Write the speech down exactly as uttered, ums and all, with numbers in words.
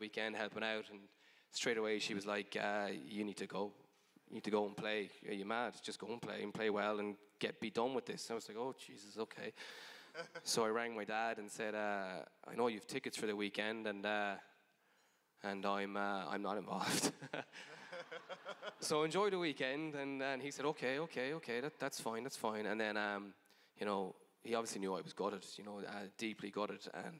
weekend helping out, and straight away she was like, uh, you need to go. You need to go and play. Are you mad? Just go and play and play well and get be done with this. And I was like, oh, Jesus, okay. So I rang my dad and said, uh, I know you've tickets for the weekend, and uh, and I'm uh, I'm not involved. So enjoy the weekend. And, and he said, okay, okay, okay, that, that's fine, that's fine. And then, um, you know, he obviously knew I was gutted, you know, uh, deeply gutted. And